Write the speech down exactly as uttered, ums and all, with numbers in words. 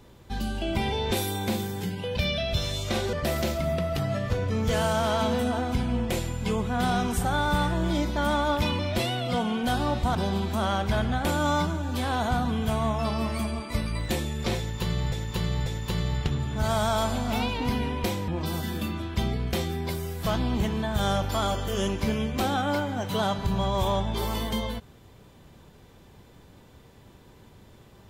ยามอยู่ห่างสายตาลมหนาวผ่านผ่านหน้ายามนอนหากฝันเห็นหน้าป้าตื่นขึ้นมากลับมอง